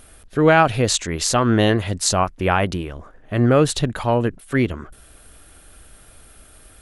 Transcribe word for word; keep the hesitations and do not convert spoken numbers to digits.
Throughout history, some men had sought the ideal, and most had called it freedom.